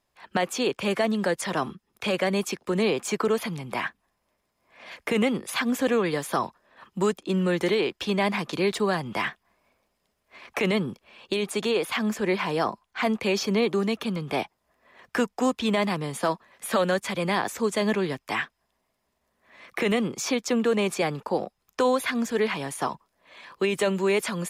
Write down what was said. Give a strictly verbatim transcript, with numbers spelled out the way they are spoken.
마치 대간인 것처럼 대간의 직분을 직으로 삼는다. 그는 상소를 올려서 뭇 인물들을 비난하기를 좋아한다. 그는 일찍이 상소를 하여 한 대신을 논핵했는데 극구 비난하면서 서너 차례나 소장을 올렸다. 그는 실증도 내지 않고 또 상소를 하여서 의정부의 정사